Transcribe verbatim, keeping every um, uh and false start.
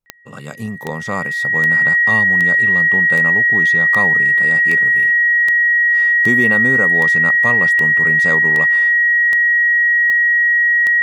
ja Inkoon saarissa voi nähdä aamun ja illan tunteina lukuisia kauriita ja hirviä. Hyvinä myyrävuosina Pallastunturin seudulla